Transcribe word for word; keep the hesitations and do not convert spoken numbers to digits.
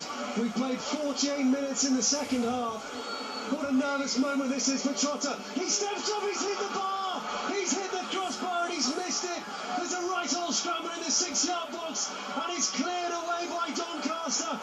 We played forty-eight minutes in the second half. What a nervous moment this is for Trotter. He steps up, he's hit the bar! He's hit the crossbar and he's missed it. There's a right-all scramble in the six-yard box and it's cleared away by Doncaster.